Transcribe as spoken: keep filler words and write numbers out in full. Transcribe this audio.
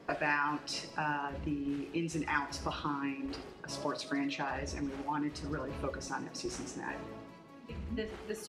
about uh, the ins and outs behind a sports franchise, and we wanted to really focus on F C Cincinnati. The, the